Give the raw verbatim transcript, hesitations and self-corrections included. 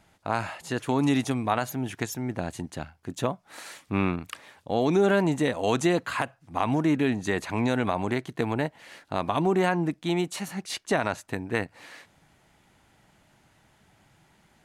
아, 진짜 좋은 일이 좀 많았으면 좋겠습니다. 진짜. 그쵸? 음, 오늘은 이제 어제 갓 마무리를 이제 작년을 마무리했기 때문에 아, 마무리한 느낌이 채 식지 않았을 텐데